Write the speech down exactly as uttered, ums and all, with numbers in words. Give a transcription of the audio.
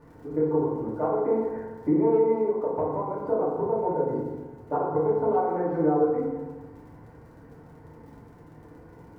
చూపించబడుతుంది. కాబట్టి సిఐడి యొక్క పర్ఫార్మెన్స్ చాలా అద్భుతంగా ఉంటుంది. చాలా ప్రొఫెషనల్ ఆర్గనైజేషన్ కాబట్టి